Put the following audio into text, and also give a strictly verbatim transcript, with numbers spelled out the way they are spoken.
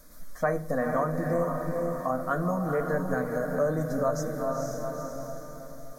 Tritheledontidae are unknown later than the early Jurassic.